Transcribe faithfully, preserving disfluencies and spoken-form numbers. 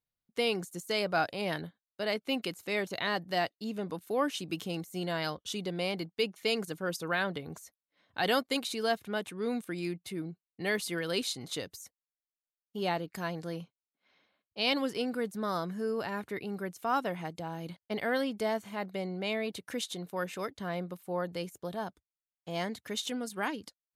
things to say about Anne, but I think it's fair to add that even before she became senile, she demanded big things of her surroundings. I don't think she left much room for you to nurse your relationships," he added kindly. Anne was Ingrid's mom, who, after Ingrid's father had died, an early death, had been married to Christian for a short time before they split up. And Christian was right.